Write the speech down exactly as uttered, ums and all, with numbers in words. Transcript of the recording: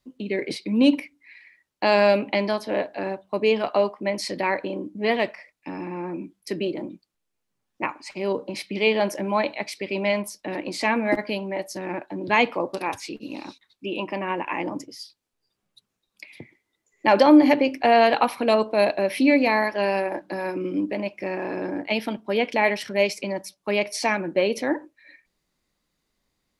Ieder is uniek. Um, en dat we uh, proberen ook mensen daarin werk um, te bieden. Nou, het is een heel inspirerend en mooi experiment uh, in samenwerking met uh, een wijkcoöperatie uh, die in Kanaleneiland is. Nou, dan heb ik uh, de afgelopen uh, vier jaar uh, um, ben ik uh, een van de projectleiders geweest in het project Samen Beter.